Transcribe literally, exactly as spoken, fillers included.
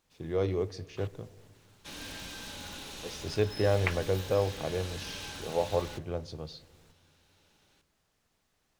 في اليو اي يو اكس في شركة، بس سبت يعني المجال ده، وحاليا مش هو حوار الفريلانس بس.